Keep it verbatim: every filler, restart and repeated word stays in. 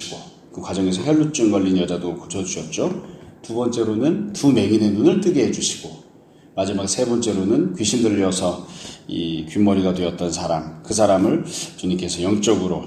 그 과정에서 혈루증 걸린 여자도 고쳐주셨죠. 두 번째로는 두 맹인의 눈을 뜨게 해주시고, 마지막 세 번째로는 귀신 들려서 이 귓머리가 되었던 사람, 그 사람을 주님께서 영적으로